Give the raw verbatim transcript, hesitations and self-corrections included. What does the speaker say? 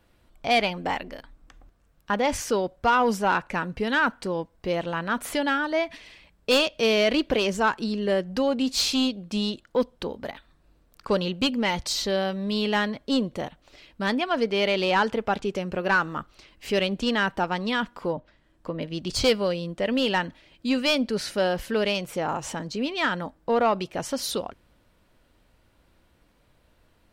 Ehrenberg. Adesso pausa campionato per la nazionale e eh, ripresa il dodici di ottobre con il big match Milan-Inter. Ma andiamo a vedere le altre partite in programma. Fiorentina-Tavagnacco, come vi dicevo, Inter-Milan, Juventus-Florenza-San Gimignano, Orobica-Sassuolo.